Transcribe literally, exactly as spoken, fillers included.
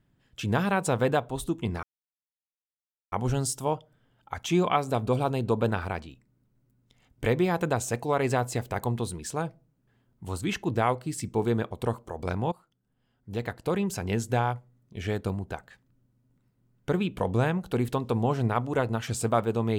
Či nahrádza veda postupne náboženstvo a či ho azda v dohľadnej dobe nahradí. Prebieha teda sekularizácia v takomto zmysle? Vo zvyšku dávky si povieme o troch problémoch, vďaka ktorým sa nezdá, že je tomu tak. Prvý problém, ktorý v tomto môže nabúrať naše sebavedomie,